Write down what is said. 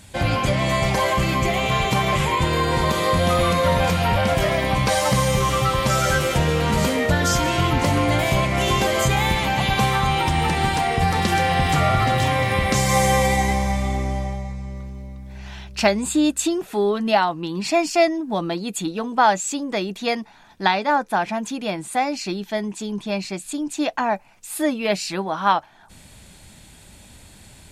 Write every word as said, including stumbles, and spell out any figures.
晨曦轻拂，鸟鸣声声，我们一起拥抱新的一天。来到早上七点三十一分，今天是星期二，四月十五号。